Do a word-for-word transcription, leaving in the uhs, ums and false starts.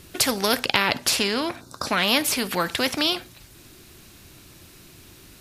to look at two clients who've worked with me